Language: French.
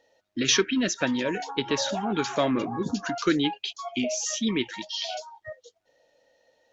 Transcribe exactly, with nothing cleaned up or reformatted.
Les chopines espagnoles étaient souvent de forme beaucoup plus conique et symétrique.